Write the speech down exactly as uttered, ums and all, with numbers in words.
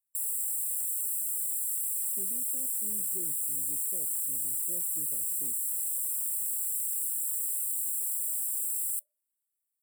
Tomato-free zone and resort from across Rivers State.